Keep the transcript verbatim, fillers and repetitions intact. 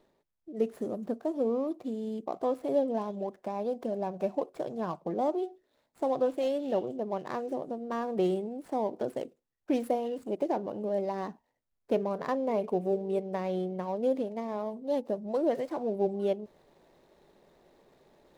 Lịch sử ẩm thực các thứ thì bọn tôi sẽ được làm một cái như kiểu làm cái hội chợ nhỏ của lớp ý. Xong bọn tôi sẽ nấu những cái món ăn, xong bọn tôi mang đến, xong bọn tôi sẽ present với tất cả mọi người là cái món ăn này của vùng miền này nó như thế nào. Như là kiểu mỗi người sẽ chọn một vùng miền.